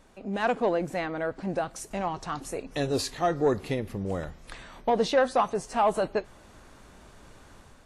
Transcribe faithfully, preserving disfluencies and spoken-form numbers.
Medical examiner conducts an autopsy. And this cardboard came from where? Well, the sheriff's office tells us that